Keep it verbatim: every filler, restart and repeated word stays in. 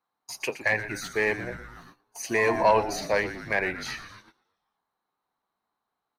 Master and his former slave outside marriage.